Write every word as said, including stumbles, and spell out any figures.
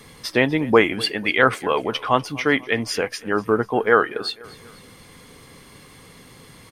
Standing waves in the airflow which concentrate insects near vertical areas.